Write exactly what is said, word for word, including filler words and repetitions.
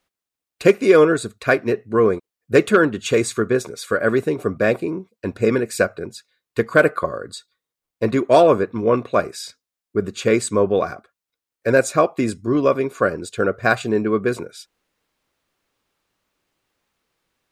Take the owners of Tight Knit Brewing. They turned to Chase for business for everything from banking and payment acceptance to credit cards, and do all of it in one place with the Chase mobile app. And that's helped these brew-loving friends turn a passion into a business.